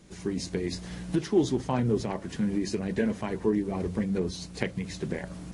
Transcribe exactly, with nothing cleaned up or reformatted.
free space. The tools will find those opportunities and identify where you ought to bring those techniques to bear.